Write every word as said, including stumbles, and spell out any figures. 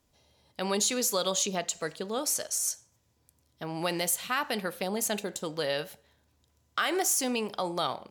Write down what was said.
And when she was little, she had tuberculosis. And when this happened, her family sent her to live, I'm assuming alone.